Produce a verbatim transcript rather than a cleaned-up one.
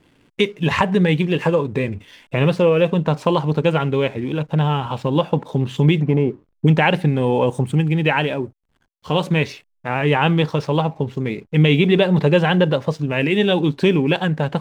إيه لحد ما يجيب لي الحاجه قدامي. يعني مثلا وليكن انت هتصلح بوتاجاز عند واحد يقول لك انا هصلحه ب خمسمية جنيه، وانت عارف انه خمسمية جنيه دي عالي قوي. خلاص ماشي يا عمي، خ- صلحه ب خمسمية، اما يجيب لي بقى الموتاجاز عندي ابدا فاصل معاه، لان لو قلت له لا انت هتاخد